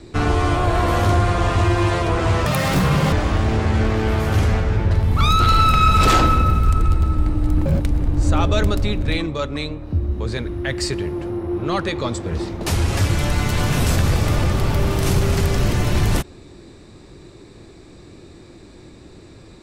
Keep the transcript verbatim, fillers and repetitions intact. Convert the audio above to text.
Sabarmati train burning was an accident, not a conspiracy.